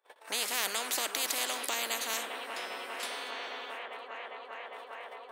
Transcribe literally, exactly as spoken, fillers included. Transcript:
นี่ค่ะนมสดที่เทลงไปนะคะ